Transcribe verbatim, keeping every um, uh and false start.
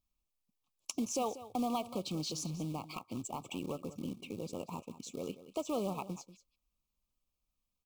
And so, and then life coaching is just something that happens after you work with me through those other pathways, really. That's really what happens.